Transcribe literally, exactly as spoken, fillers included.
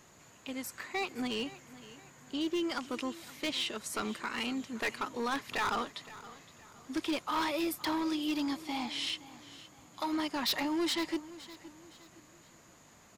It is currently eating a little fish of some kind that got left out. Look at it. Oh, it is totally eating a fish. Oh my gosh, I wish I could...